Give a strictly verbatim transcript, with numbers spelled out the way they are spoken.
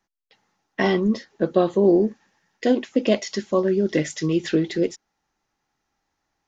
And, above all, don't forget to follow your destiny through to its